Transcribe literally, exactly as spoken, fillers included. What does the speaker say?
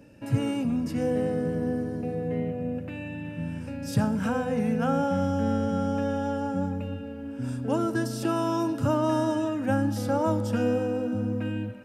听见像海浪，我的胸口燃烧着。